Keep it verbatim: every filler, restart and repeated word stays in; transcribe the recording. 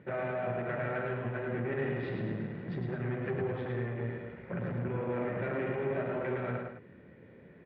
La declarada de montaña que viene, si, sinceramente, pues, eh, por ejemplo, lamentar mi cuenta sobre la